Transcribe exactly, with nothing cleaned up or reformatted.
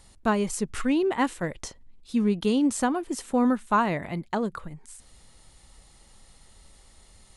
By a supreme effort, he regained some of his former fire and eloquence.